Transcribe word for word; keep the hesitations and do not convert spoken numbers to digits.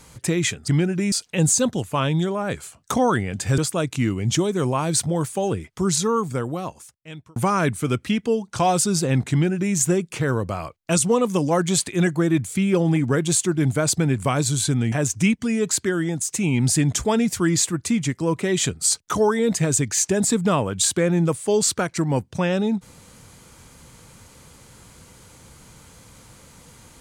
communities, and simplifying your life. Corient has, just like you, enjoy their lives more fully, preserve their wealth, and provide for the people, causes, and communities they care about. As one of the largest integrated fee-only registered investment advisors in the has deeply experienced teams in twenty-three strategic locations. Corient has extensive knowledge spanning the full spectrum of planning,